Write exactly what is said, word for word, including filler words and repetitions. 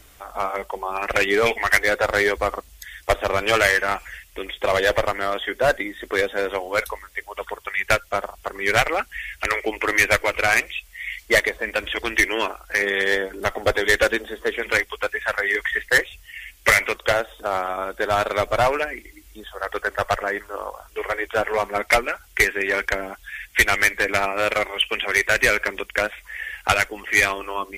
a, com a regidor, com a candidat a regidor per, per Cerdanyola, era doncs, treballar per la meva ciutat i si podia ser des del govern, com hem tingut oportunitat per, per millorar-la, en un compromís de quatre anys, i aquesta intenció continua. Eh, la compatibilitat, insisteixo, entre diputat i regidor existeix, però en tot cas eh, té la, la paraula i, i sobretot hem de parlar d'organitzar-lo amb l'alcalde, que és ell el que finalment té la, la responsabilitat i el que en tot cas ha de confiar o no en mi.